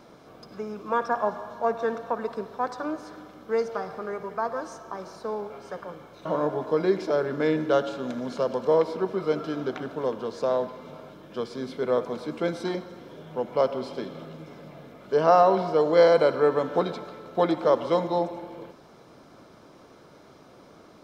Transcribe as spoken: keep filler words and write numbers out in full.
The matter of urgent public importance raised by Honorable Bagas, I so second. Honorable colleagues, I remain Dachu Musa Bagos, representing the people of Jos South, Jos East Federal Constituency from Plateau State. The House is aware that Reverend Polycarp Zongo